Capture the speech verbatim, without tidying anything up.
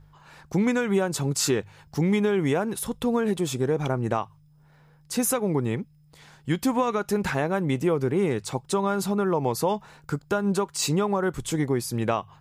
국민을 위한 정치, 국민을 위한 소통을 해주시기를 바랍니다. 칠사공구 님, 유튜브와 같은 다양한 미디어들이 적정한 선을 넘어서 극단적 진영화를 부추기고 있습니다.